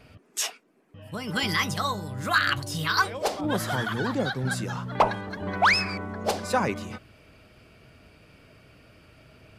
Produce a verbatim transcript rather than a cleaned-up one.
混混篮球 rap 强，我操，有点东西啊！下一题。